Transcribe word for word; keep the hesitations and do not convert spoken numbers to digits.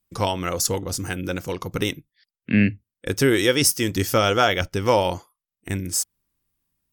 kamera och såg vad som hände när folk hoppade in. Mm. Jag tror, jag visste ju inte i förväg att det var en